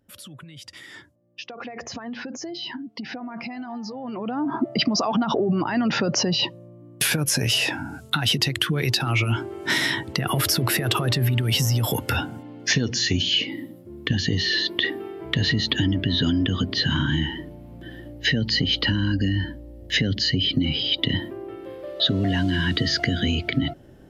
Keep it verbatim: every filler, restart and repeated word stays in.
Aufzug nicht. Stockwerk zweiundvierzig? Die Firma Kellner und Sohn, oder? Ich muss auch nach oben, einundvierzig. vierzig. Architekturetage. Der Aufzug fährt heute wie durch Sirup. vierzig. Das ist, das ist eine besondere Zahl. vierzig Tage, vierzig Nächte. So lange hat es geregnet.